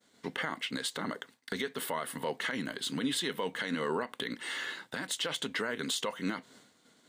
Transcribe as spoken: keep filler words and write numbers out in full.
little pouch in their stomach. They get the fire from volcanoes, and when you see a volcano erupting, that's just a dragon stocking up.